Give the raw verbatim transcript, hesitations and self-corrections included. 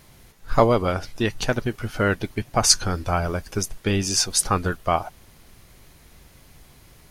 However, the Academy preferred the Guipuscoan dialect as the basis of Standard Basque.